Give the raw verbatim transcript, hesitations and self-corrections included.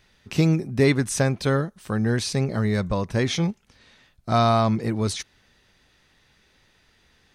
King David Center for Nursing and Rehabilitation. Um, it was